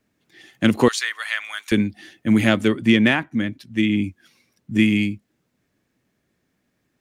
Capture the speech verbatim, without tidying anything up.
And of course, Abraham went and and we have the the enactment, the the